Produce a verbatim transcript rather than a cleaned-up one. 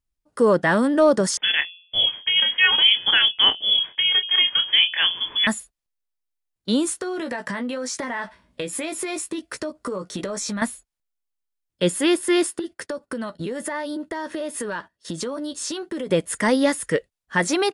クをダウンロードします。インストールが完了したら エスエスエス TikTok を起動します。エスエスエス TikTok のユーザーインターフェースは非常にシンプルで使いやすく、初めて